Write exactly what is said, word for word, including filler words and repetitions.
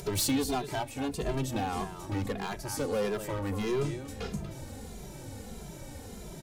The receipt is not captured into image now, where you can access it later for review